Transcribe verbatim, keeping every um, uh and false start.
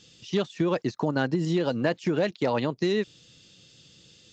Sur est-ce qu'on a un désir naturel qui est orienté